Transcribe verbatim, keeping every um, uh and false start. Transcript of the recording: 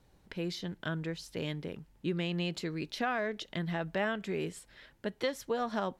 patient understanding. You may need to recharge and have boundaries, but this will help